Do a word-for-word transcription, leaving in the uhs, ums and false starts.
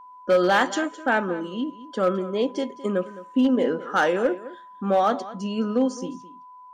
The latter family terminated in a female heir, Maud de Lucy.